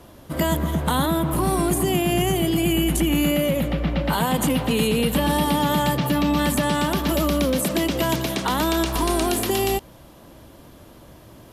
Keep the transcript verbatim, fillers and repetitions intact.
आंखों से लीजिए आज की रात मजा हुस्न का आंखों से।